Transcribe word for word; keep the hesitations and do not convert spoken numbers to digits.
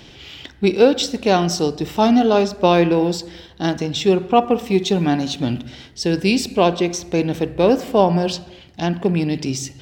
We urge the Council to finalise bylaws and ensure proper future management, so these projects benefit both farmers and communities.